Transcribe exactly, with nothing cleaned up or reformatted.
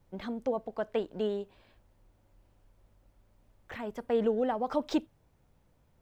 ทำตัวปกติดีใครจะไปรู้แล้วว่าเขาคิด